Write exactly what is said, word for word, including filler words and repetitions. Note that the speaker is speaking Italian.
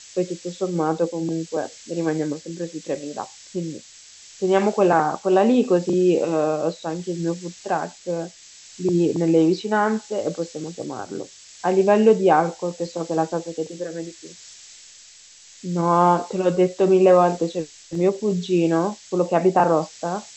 poi tutto sommato comunque rimaniamo sempre sui tremila. Quindi teniamo quella, quella lì, così eh, so anche il mio food truck lì nelle vicinanze e possiamo chiamarlo. A livello di alcol, che so che è la cosa che ti preme di più. No, te l'ho detto mille volte, cioè mio cugino, quello che abita a Rossa,